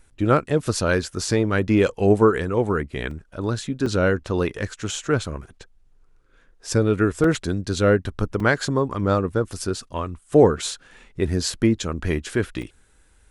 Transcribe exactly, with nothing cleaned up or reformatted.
Do not emphasize the same idea over and over again unless you desire to lay extra stress on it. Senator Thurston desired to put the maximum amount of emphasis on force in his speech on page fifty.